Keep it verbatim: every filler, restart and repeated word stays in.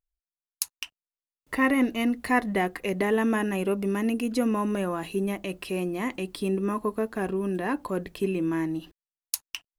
Karen en kar dak e dala mar Nairobi ma nigi joma omewo ahinya e Kenya, e kind moko kaka Runda kod Kilimani.